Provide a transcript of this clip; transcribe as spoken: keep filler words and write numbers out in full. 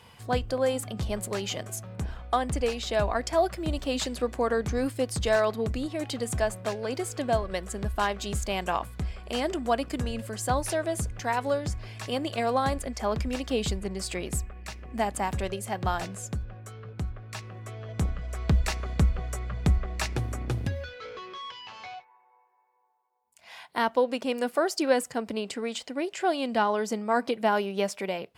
flight delays, and cancellations. On today's show, our telecommunications reporter Drew Fitzgerald will be here to discuss the latest developments in the five G standoff and what it could mean for cell service, travelers, and the airlines and telecommunications industries. That's after these headlines. Apple became the first U S company to reach three trillion dollars in market value yesterday,